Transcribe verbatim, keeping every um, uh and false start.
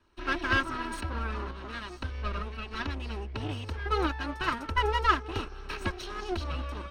Pataas ang score ng labanan, pero kailangan nilang ipilit mga kantang panlalaki. Sa challenge na ito,